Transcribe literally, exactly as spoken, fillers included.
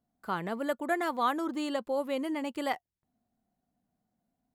கனவுல கூட நான் வானூர்தியில போவேன்னு நினைக்கல